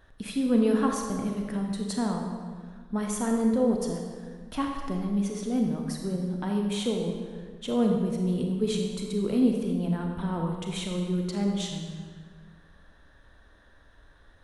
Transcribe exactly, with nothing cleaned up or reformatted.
If you and your husband ever come to town, my son and daughter, Captain and Missus Lennox, will, I am sure, join with me in wishing to do anything in our power to show you attention.